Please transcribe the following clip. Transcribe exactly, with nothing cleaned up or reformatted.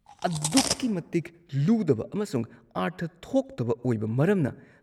ꯑꯗꯨꯛꯀꯤ ꯃꯇꯤꯛ ꯂꯨꯗꯕ ꯑꯃꯁꯨꯡ ꯑꯔꯊ ꯊꯣꯛꯇꯕ ꯑꯣꯏꯕ ꯃꯔꯝꯅ